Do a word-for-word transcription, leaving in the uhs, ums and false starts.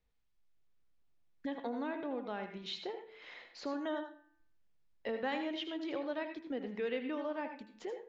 Heh, onlar da oradaydı işte. Sonra e, ben yarışmacı olarak gitmedim, görevli olarak gittim.